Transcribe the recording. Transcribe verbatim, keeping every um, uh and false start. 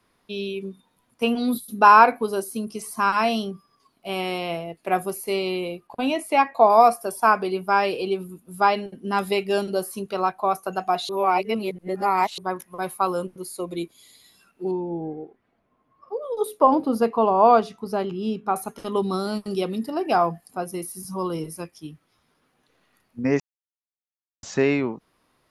E tem uns barcos assim que saem é, para você conhecer a costa, sabe? Ele vai, ele vai navegando assim pela costa da Baixada, vai, vai falando sobre o, os pontos ecológicos ali, passa pelo mangue, é muito legal fazer esses rolês aqui. Nesse passeio